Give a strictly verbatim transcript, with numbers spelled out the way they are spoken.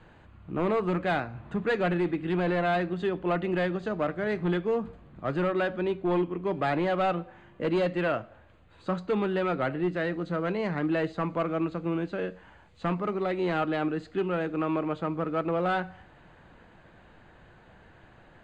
नौनो धुर्का थुप्रै घडेरी बिक्रीमा लिएर आएको छु। यो प्लटिङ रहेको छ भर्खरै खुलेको। हजुरहरूलाई पनि कोवलपुरको भानियाबार एरियातिर सस्तो मूल्यमा घडेरी चाहिएको छ भने हामीलाई सम्पर्क गर्न सक्नुहुनेछ। सम्पर्कको लागि यहाँहरूले हाम्रो स्क्रिनमा रहेको नम्बरमा सम्पर्क गर्नुहोला।